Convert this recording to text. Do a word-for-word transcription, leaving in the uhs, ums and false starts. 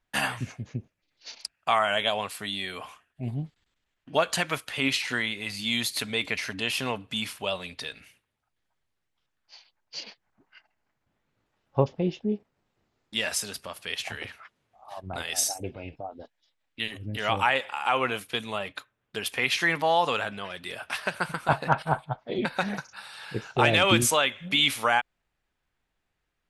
All right, I got one for you. hmm What type of pastry is used to make a traditional beef Wellington? Puff pastry? Yes, it is puff pastry. Okay. Oh my God, I Nice. did brain fog that. I You, wasn't you know, sure. I I would have been like, "There's pastry involved." I would have had no idea. It's I uh, know it's beef. like beef wrap.